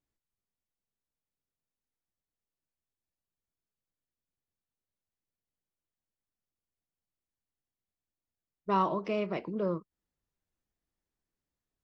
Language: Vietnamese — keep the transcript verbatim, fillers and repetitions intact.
Rồi ok vậy cũng được.